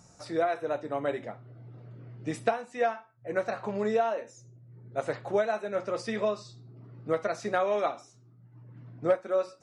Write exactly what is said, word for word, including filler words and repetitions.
ciudades de Latinoamérica. Distancia en nuestras comunidades, las escuelas de nuestros hijos, nuestras sinagogas, nuestros